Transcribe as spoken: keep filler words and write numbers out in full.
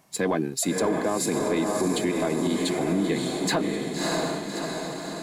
社運人士周家成被判處第二重刑七年。